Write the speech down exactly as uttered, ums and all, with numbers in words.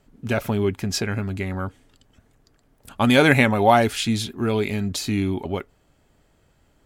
definitely would consider him a gamer. On the other hand, my wife, she's really into what